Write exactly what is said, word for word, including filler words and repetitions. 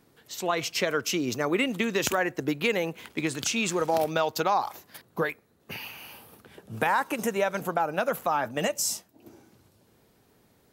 sliced cheddar cheese. Now, we didn't do this right at the beginning because the cheese would have all melted off. Great. Back into the oven for about another five minutes.